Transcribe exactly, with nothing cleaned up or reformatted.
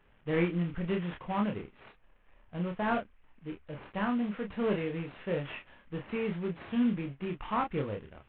They're eaten in prodigious quantities. And without the astounding fertility of these fish, the seas would soon be depopulated of them.